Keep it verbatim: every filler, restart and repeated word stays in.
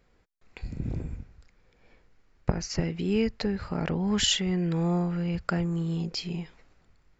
посоветуй хорошие новые комедии